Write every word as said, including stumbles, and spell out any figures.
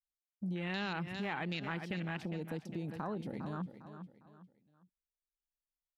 Yeah. Yeah. yeah I mean, yeah, I can't I mean, imagine I what it's like to be in college right now.